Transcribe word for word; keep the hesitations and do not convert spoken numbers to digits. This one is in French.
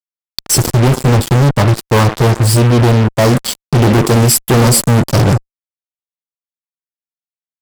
C'est très bien mentionné par l'explorateur Zebulon Pike et le botaniste Thomas Mittal.